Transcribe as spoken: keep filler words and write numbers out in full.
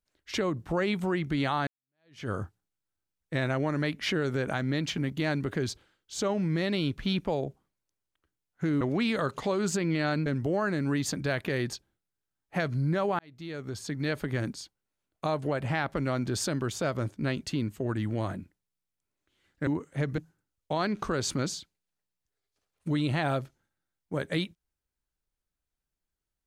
showed bravery beyond measure. And I want to make sure that I mention again, because so many people who we are closing in and born in recent decades have no idea the significance of what happened on December seventh, nineteen forty-one. And have been on Christmas, we have, what, eight